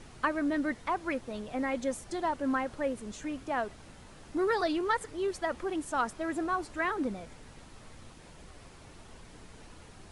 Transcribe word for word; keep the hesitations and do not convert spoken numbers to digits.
I remembered everything, and I just stood up in my place and shrieked out, "Marilla, you mustn't use that pudding sauce. There was a mouse drowned in it."